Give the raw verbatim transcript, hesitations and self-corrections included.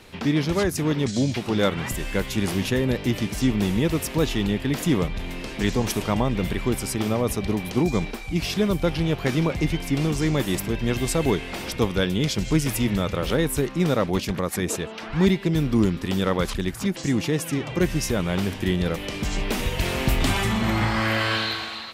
переживает сегодня бум популярности, как чрезвычайно эффективный метод сплочения коллектива. При том, что командам приходится соревноваться друг с другом, их членам также необходимо эффективно взаимодействовать между собой, что в дальнейшем позитивно отражается и на рабочем процессе. Мы рекомендуем тренировать коллектив при участии профессиональных тренеров.